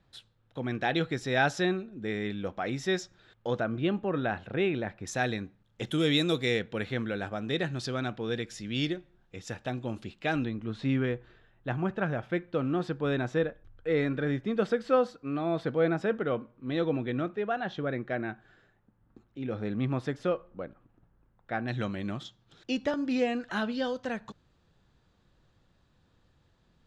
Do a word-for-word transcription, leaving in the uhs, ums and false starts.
comentarios que se hacen de los países o también por las reglas que salen. Estuve viendo que, por ejemplo, las banderas no se van a poder exhibir, se están confiscando inclusive. Las muestras de afecto no se pueden hacer. Entre distintos sexos no se pueden hacer, pero medio como que no te van a llevar en cana. Y los del mismo sexo, bueno, cana es lo menos. Y también había otra cosa.